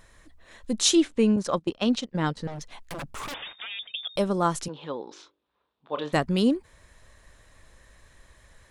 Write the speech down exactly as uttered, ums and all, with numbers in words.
the chief things of the ancient mountains and the pristine everlasting hills. What does that mean?